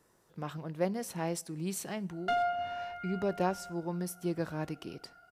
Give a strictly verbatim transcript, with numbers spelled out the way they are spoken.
machen. Und wenn es heißt, du liest ein Buch über das, worum es dir gerade geht.